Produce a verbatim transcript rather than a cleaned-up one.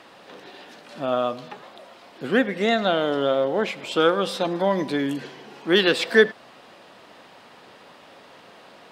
Uh, as we begin our uh, worship service, I'm going to read a scripture.